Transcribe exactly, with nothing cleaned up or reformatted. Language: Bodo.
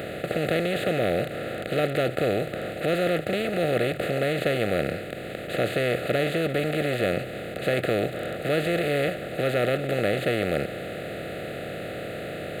खुंथायनि समाव लाद्दाखौ वजारतनि महरै खुंनाय जायोमोन। सासे रायजो बेंगिरिजों, जायखौ वजीर-ए-वजारत बुंनाय जायोमोन।